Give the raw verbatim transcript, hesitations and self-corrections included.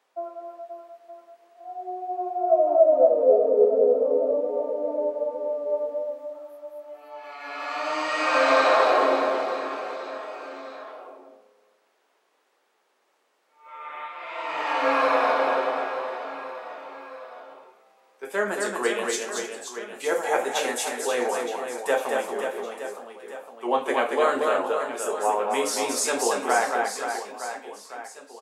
The theremin's a great instrument. If you ever have the chance to play one, definitely do it. The one thing I've learned is that while it may seem simple in practice,